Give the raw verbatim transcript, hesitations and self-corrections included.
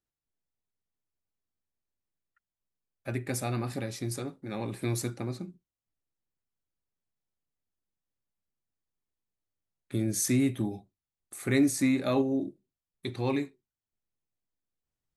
اديك كاس عالم اخر عشرين سنه من اول ألفين وستة مثلا. جنسيته فرنسي او ايطالي؟